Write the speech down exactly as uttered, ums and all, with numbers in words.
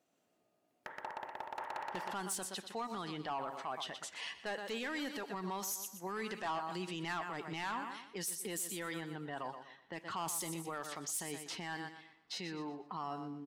It funds up to four million dollars projects. The, the area that we're most worried about leaving out right now is, is the area in the middle that costs anywhere from, say, ten to um,